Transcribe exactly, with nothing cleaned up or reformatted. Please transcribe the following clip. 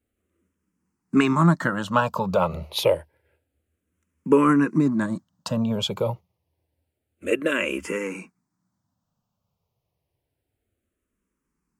Me moniker is Michael Dunn, sir. Born at midnight ten years ago. Midnight, eh?